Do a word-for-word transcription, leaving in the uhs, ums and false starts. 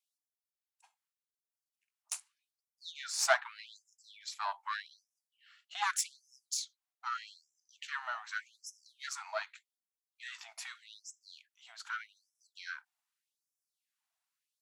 Secondly, he just fell apart. He had some. I can't remember exactly. He wasn't like anything too. He was kind of yeah.